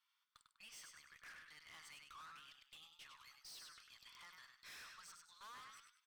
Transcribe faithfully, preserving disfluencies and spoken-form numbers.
recently regarded as a guardian angel in Serbian heaven, was live